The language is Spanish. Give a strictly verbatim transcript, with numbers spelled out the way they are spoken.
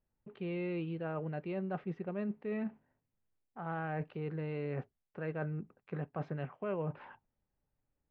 que ir a una tienda físicamente a que les traigan, que les pasen el juego.